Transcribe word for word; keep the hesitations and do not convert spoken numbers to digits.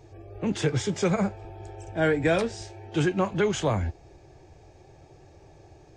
Don't it? Listen to that. There it goes. Does it not do slide?